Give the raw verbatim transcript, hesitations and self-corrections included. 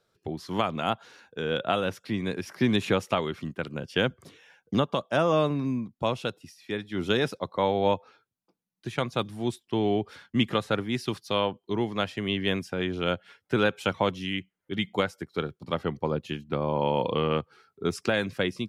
pousuwana, ale screeny, screeny się ostały w internecie. No to Elon poszedł i stwierdził, że jest około tysiąc dwieście mikroserwisów, co równa się mniej więcej, że tyle przechodzi requesty, które potrafią polecieć do z client facing